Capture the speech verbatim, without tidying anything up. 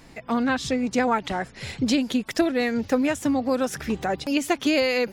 O naszych działaczach, dzięki którym to miasto mogło rozkwitać. Jest takie